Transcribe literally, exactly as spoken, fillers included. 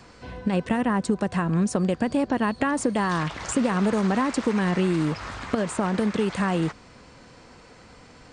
ในพระราชูปถัมภ์สมเด็จพระเทพรัตนราชสุดาสยามบรมราชกุมารีเปิดสอนดนตรีไทย